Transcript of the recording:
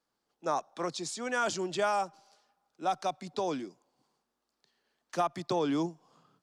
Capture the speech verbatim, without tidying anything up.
Na, procesiunea ajungea la Capitoliu. Capitoliu